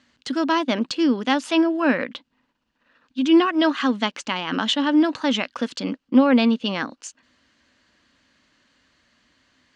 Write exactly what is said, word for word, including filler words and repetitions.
to go by them, too, without saying a word. You do not know how vexed I am. I shall have no pleasure at Clifton, nor in anything else.